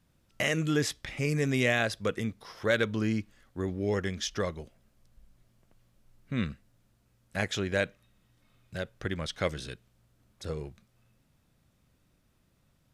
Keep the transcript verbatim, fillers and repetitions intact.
endless pain in the ass, but incredibly rewarding struggle. Hmm. Actually, that that pretty much covers it. So